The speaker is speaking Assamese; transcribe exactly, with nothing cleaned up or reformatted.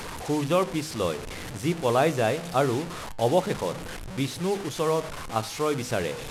সূৰ্য্যৰ পিছ লয়, যি পলাই যায় আৰু অৱশেষত বিষ্ণুৰ ওচৰত আশ্ৰয় বিচাৰে।